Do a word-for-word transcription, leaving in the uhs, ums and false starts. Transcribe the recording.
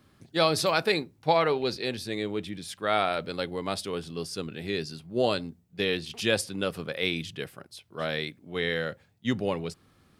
You know, so I think part of what's interesting in what you describe, and like where my story is a little similar to his, is one, there's just enough of an age difference, right? Where you're born with